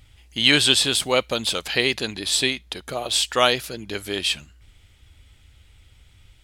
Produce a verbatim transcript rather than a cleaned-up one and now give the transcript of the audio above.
He uses his weapons of hate and deceit to cause strife and division.